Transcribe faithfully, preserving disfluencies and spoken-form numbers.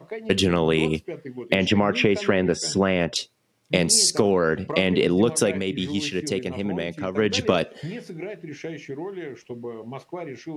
originally, and Ja'Marr Chase ran the slant and scored, and it looked like maybe he should have taken him in man coverage, but